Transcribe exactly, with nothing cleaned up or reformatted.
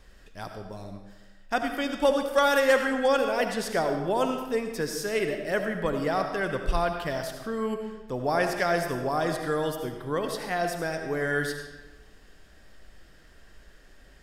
Applebaum. Happy Fade the Public Friday, everyone, and I just got one thing to say to everybody out there, the podcast crew, the wise guys, the wise girls, the gross hazmat wearers.